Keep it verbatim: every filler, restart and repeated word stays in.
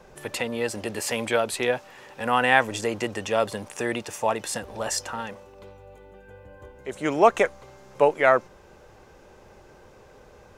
for ten years and did the same jobs here, and on average they did the jobs in thirty to forty percent less time. If you look at boatyard